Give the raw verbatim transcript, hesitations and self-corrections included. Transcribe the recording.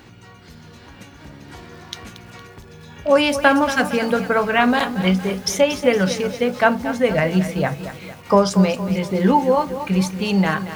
Hoy estamos haciendo el programa desde seis de los siete campus de Galicia. Cosme desde Lugo, Cristina